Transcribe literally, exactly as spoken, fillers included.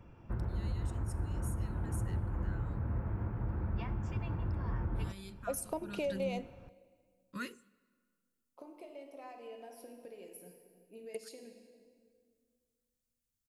E aí a gente se conheceu nessa época da aula. E aí ele Mas passou como por que outra ele linha. é, Oi? como que ele entraria na sua empresa? Investindo?